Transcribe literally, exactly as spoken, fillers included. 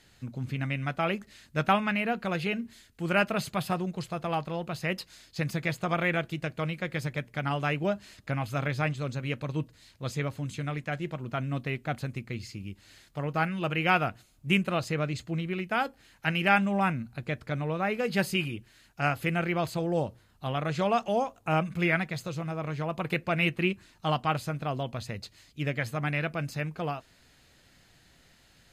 un confinament metàl·lic, de tal manera que la gent podrà traspassar d'un costat a l'altre del passeig sense aquesta barrera arquitectònica que és aquest canal d'aigua que en els darrers anys doncs, havia perdut la seva funcionalitat i per tant no té cap sentit que hi sigui. Per tant, la brigada, dintre la seva disponibilitat, anirà anul·lant aquest canaló d'aigua, ja sigui eh, fent arribar el sauló a la rajola o ampliant aquesta zona de rajola perquè penetri a la part central del passeig. I d'aquesta manera pensem que la